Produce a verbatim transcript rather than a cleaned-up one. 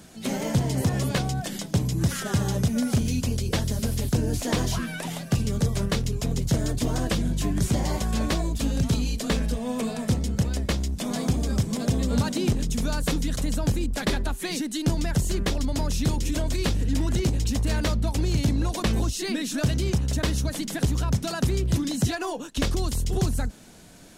J'ai dit non merci, pour le moment j'ai aucune envie. Ils m'ont dit que j'étais un endormi et ils me l'ont reproché. Mais je leur ai dit que j'avais choisi de faire du rap dans la vie. Tunisiano qui cause, pose un...